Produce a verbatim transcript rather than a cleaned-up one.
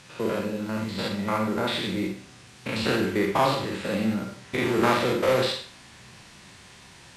and no, that should be considered to be a positive thing. People would not so bust